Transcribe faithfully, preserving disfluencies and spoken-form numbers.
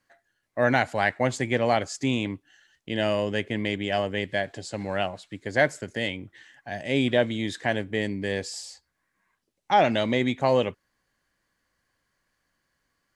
or not flack, once they get a lot of steam, you know, they can maybe elevate that to somewhere else, because that's the thing. Uh, A E W's kind of been this, I don't know, maybe call it a